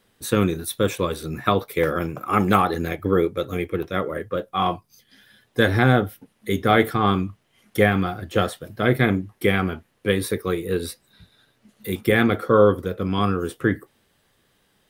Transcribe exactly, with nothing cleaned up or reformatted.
Sony that specializes in healthcare, and I'm not in that group, but let me put it that way. But um, that have a DICOM gamma adjustment. DICOM gamma basically is a gamma curve that the monitor is pre